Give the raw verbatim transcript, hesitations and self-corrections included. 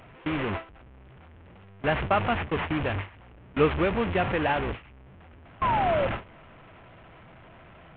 las papas cocidas, los huevos ya pelados.